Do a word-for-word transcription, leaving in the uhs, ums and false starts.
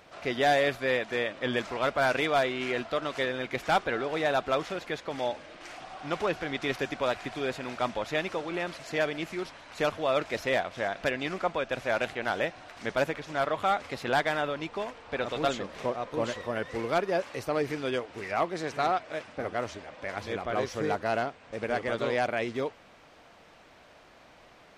que ya es de, de el del pulgar para arriba y el tono que en el que está, pero luego ya el aplauso es que es como... No puedes permitir este tipo de actitudes en un campo, sea Nico Williams, sea Vinicius, sea el jugador que sea, o sea, pero ni en un campo de tercera regional, ¿eh? Me parece que es una roja que se la ha ganado Nico, pero a totalmente. Con, con, el, con el pulgar ya estaba diciendo yo, cuidado que se está... Eh, pero claro, si le pegas el aplauso parece, en la cara, es verdad que el otro día Raillo...